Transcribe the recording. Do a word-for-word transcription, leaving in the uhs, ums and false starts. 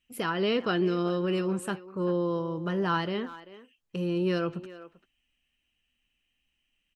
iniziale quando volevo un sacco ballare e io ero proprio